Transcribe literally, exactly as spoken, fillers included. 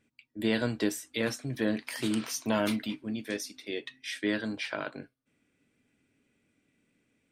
Während des Ersten Weltkriegs nahm die Universität schweren Schaden.